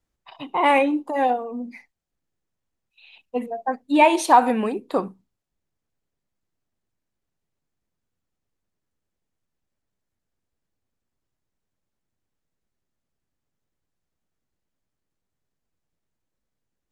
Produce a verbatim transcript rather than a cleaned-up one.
É, então. Exatamente. E aí chove muito?